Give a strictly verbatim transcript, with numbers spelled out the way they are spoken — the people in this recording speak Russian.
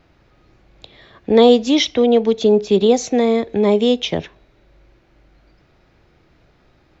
найди что нибудь интересное на вечер